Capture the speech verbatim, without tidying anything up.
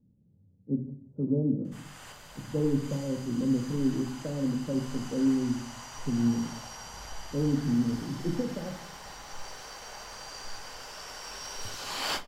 It's surrender. It's daily solitude. Number three, it's found in the place of daily community. Daily community. It's just that